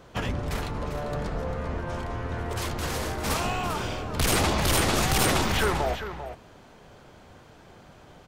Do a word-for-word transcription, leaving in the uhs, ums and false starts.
Two more. Two more.